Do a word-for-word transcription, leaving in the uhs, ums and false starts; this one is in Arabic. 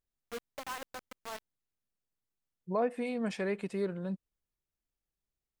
والله في مشاريع كتير اللي انت